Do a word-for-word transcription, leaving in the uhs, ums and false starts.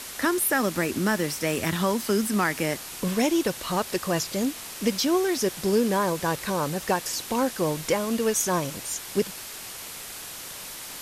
Come celebrate Mother's Day at Whole Foods Market. Ready to pop the question? The jewelers at Blue Nile dot com have got sparkle down to a science with